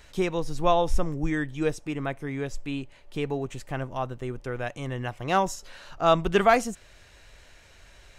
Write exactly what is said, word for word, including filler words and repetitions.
cables as well, some weird U S B to micro U S B cable, which is kind of odd that they would throw that in and nothing else. Um, but the device is